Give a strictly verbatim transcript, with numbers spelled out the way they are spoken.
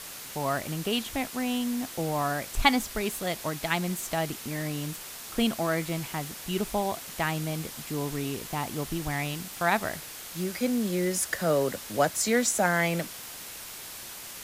for an engagement ring or tennis bracelet or diamond stud earrings, Clean Origin has beautiful diamond jewelry that you'll be wearing forever. You can use code What's Your Sign